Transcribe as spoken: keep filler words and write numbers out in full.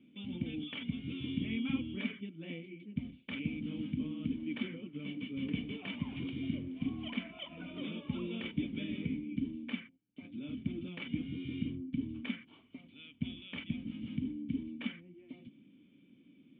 Came out regulated. Ain't no fun if your girl don't go. Love to love you, babe. Love to love you. Love to love you.